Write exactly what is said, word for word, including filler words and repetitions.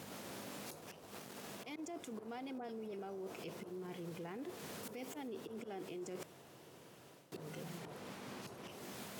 En jatugo mane mang'eye mawuok e piny mar England? Bethany England en jatugo England.